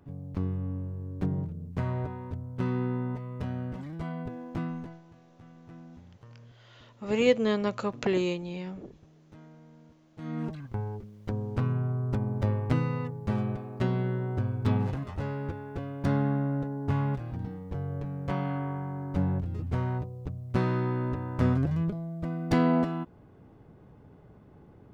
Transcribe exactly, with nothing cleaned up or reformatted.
Вредное накопление.